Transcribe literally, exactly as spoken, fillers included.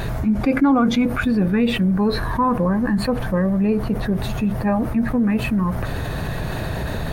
In technology preservation, both hardware and software related to digital information are